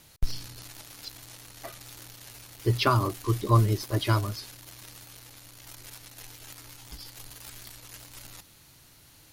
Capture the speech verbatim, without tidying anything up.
The child put on his pajamas.